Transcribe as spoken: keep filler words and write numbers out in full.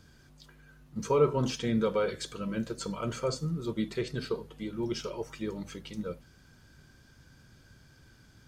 Im Vordergrund stehen dabei Experimente zum Anfassen sowie technische und biologische Aufklärung für Kinder.